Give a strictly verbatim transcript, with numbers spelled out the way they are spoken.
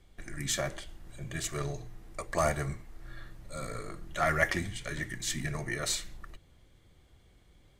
reset, and this will apply them uh, directly, as you can see in O B S.